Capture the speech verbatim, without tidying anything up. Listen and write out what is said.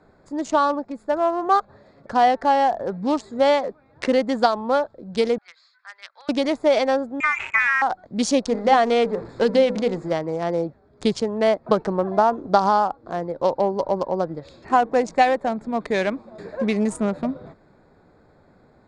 Şimdi şu anlık istemem ama K Y K'ya burs ve kredi zammı gelebilir. Hani o gelirse en azından bir şekilde hani ödeyebiliriz yani. Yani geçinme bakımından daha hani o, ol, ol, olabilir. Halkla ilişkiler ve tanıtım okuyorum. Birinci sınıfım.